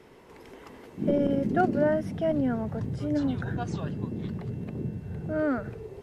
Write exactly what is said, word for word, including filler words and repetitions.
えーとブラウスキャニオンはこっちの方か。うん。